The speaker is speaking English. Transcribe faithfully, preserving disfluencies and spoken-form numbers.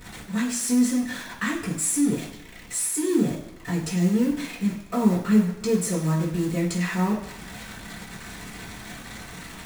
Why, Susan, I could see it. See it, I tell you. And oh, I did so want to be there to help.